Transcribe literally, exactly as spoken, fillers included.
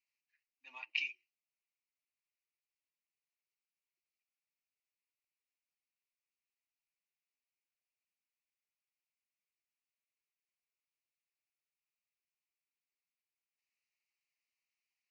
दिमाग की।